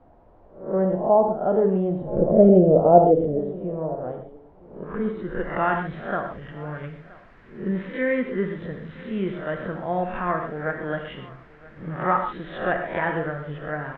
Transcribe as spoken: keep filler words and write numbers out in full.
or in default of other means of proclaiming the object of his funeral rite, the priest who put God himself into mourning, the mysterious visitant is seized by some all-powerful recollection, and drops of sweat gathered on his brow.